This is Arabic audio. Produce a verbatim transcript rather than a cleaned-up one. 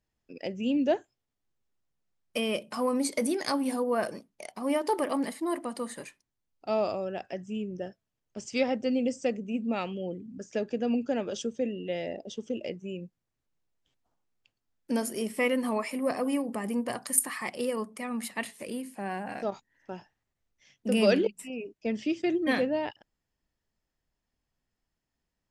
قديم ده؟ آه هو مش قديم قوي، هو هو يعتبر اه من ألفين وأربعتاشر. اه اه لا قديم ده. بس في واحد تاني لسه جديد معمول، بس لو كده ممكن ابقى اشوف ال اشوف القديم. نص... إيه، فعلا هو حلو قوي، وبعدين بقى قصة حقيقية وبتاع ومش عارفة ايه، ف تحفة. طب جامد. بقولك ايه، كان في فيلم ها. كده